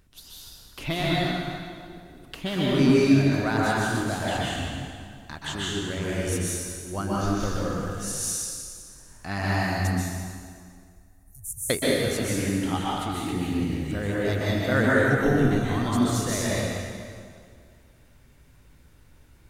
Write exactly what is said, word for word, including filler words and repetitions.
Can, can we, in a grassroots fashion, actually raise one third of this? And hey, this is in talk to the community, very, and very open and honest to say,